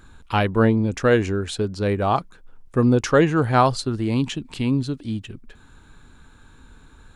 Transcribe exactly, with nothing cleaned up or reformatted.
"I bring the treasure," said Zadok, "from the treasure house of the ancient kings of Egypt."